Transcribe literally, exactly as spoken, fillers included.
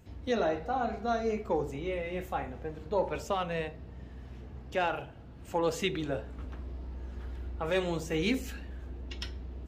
E la etaj, dar e cozy, e, e faină. Pentru două persoane, chiar folosibilă. Avem un seif.